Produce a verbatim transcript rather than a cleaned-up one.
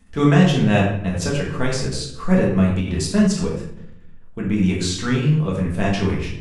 To imagine that, at such a crisis, credit might be dispensed with, would be the extreme of infatuation.